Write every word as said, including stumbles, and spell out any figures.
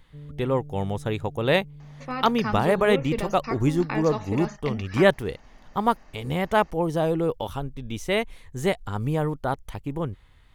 হোটেলৰ কৰ্মচাৰীসকলে আমি বাৰে বাৰে দি থকা অভিযোগবোৰত গুৰুত্ব নিদিয়াটোৱে আমাক এনে এটা পৰ্যায়লৈ অশান্তি দিছে যে আমি আৰু তাত থাকিব